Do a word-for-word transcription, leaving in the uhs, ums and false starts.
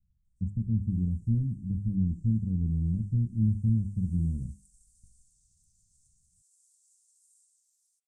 Esta configuración deja en el centro del enlace una zona jardinada.